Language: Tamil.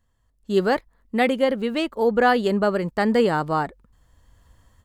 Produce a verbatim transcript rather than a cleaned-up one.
இவர் நடிகர் விவேக் ஓபராய் என்பவரின் தந்தை ஆவார்.